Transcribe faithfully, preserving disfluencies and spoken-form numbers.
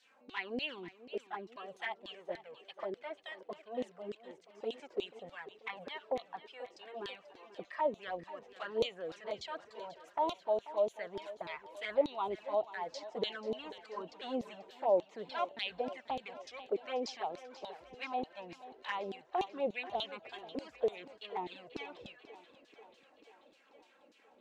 My name is Antointa Elizabeth, a contestant of Miss Goldcoast twenty twenty-one. I therefore appeal to you to cast your vote for Lizzo to the short code star four four seven star seven one four hash to the nominees code P Z four to help identify the true potentials of women in our youth. Help me bring out the new spirit in our youth. Thank you.